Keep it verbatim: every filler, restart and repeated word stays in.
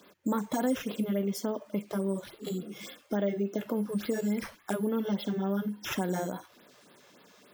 Más tarde se generalizó esta voz y, para evitar confusiones, algunos la llamaban salada.